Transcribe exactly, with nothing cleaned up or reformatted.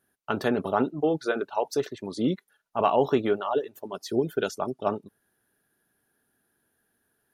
Antenne Brandenburg sendet hauptsächlich Musik, aber auch regionale Informationen für das Land Brandenburg.